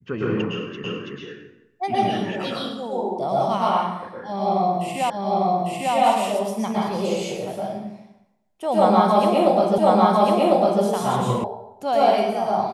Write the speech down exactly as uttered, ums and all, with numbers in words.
就有一种时间时间。那你艺术的话，呃，需要呃需要修是哪些学分？就我妈妈说，因为我儿子妈妈说，因为我儿子上学，对这种